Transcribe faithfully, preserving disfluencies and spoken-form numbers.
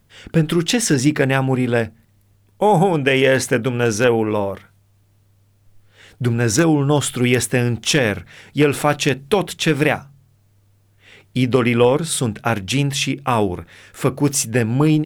Pentru ce să zică neamurile: "O, unde este Dumnezeul lor?" Dumnezeul nostru este în cer, El face tot ce vrea. Idolii lor sunt argint și aur, făcuți de mâini